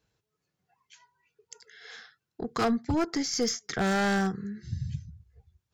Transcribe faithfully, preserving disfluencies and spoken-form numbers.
у компота сестра